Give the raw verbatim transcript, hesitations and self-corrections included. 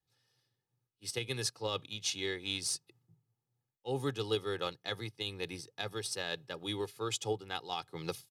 He's taken this club each year. He's over-delivered on everything that he's ever said that we were first told in that locker room. The